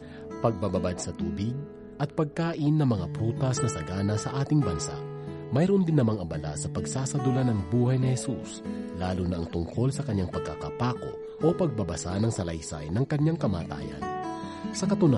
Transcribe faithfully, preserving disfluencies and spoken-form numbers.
pagbababad sa tubig, at pagkain ng mga prutas na sagana sa ating bansa. Mayroon din namang abala sa pagsasadula ng buhay ni Jesus, lalo na ang tungkol sa kanyang pagkakapako o pagbabasa ng salaysay ng kanyang kamatayan. Sa katunayan,